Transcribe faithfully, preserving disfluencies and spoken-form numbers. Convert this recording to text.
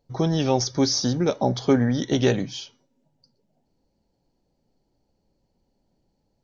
Connivence possible entre lui et Gallus.